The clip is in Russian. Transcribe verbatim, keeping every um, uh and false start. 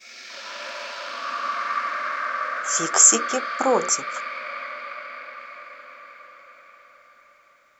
фиксики против